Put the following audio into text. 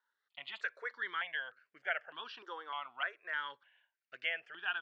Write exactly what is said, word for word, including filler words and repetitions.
And just a quick reminder, we've got a promotion going on right now, again, through that